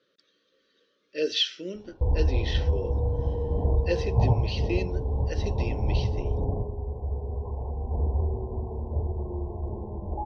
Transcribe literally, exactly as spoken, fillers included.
Ad cfun, ad yecfu, ad t-id-mmektin, ad t-id-yemmekti.